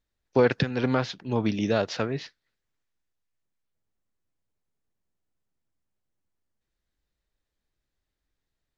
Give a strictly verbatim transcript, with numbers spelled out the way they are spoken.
poder tener más movilidad, ¿sabes?